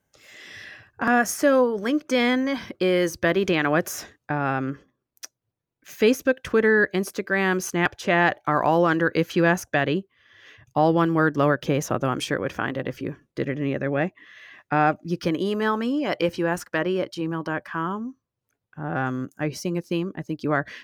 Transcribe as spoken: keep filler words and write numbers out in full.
Uh, so LinkedIn is Betty Danowitz. Um, Facebook, Twitter, Instagram, Snapchat are all under If You Ask Betty. All one word, lowercase, although I'm sure it would find it if you did it any other way. Uh, you can email me at ifyouaskbetty at gmail dot com. Um, are you seeing a theme? I think you are.